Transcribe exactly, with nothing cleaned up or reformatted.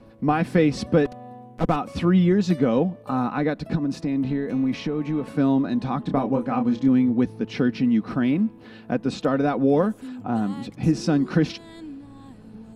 my face, but about three years ago, uh, I got to come and stand here, and we showed you a film and talked about what God was doing with the church in Ukraine at the start of that war. Um, his son Christian